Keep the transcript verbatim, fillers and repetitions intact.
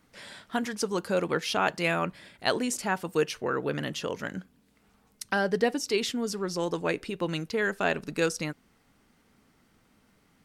Hundreds of Lakota were shot down, at least half of which were women and children. Uh, the devastation was a result of white people being terrified of the ghost dance.